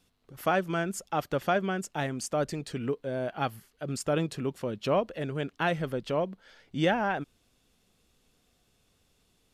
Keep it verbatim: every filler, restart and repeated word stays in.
Five months. After five months, I am starting to look. Uh, I've, I'm starting to look for a job, and when I have a job, yeah.